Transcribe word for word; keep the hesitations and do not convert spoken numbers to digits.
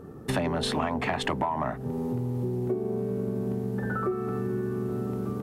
famous Lancaster bomber.